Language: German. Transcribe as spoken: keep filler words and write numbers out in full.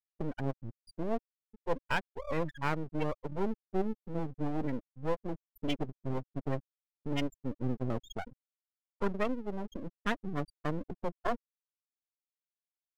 zum einen zu, denn aktuell haben wir rund fünf Millionen wirklich pflegebedürftige Menschen in Deutschland. Und wenn diese Menschen ins Krankenhaus kommen, ist das oft